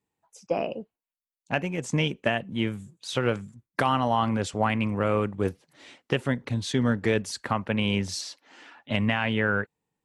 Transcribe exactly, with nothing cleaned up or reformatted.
today. I think it's neat that you've sort of gone along this winding road with different consumer goods companies, and now you're